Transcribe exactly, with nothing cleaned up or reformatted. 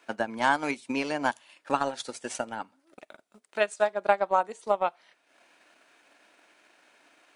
Damjanović, Milena, hvala što ste sa nama. Pre svega, draga Vladislava,